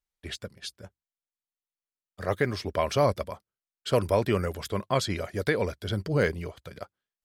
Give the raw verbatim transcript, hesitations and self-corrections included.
edistämistä. Rakennuslupa on saatava. Se on valtioneuvoston asia ja te olette sen puheenjohtaja.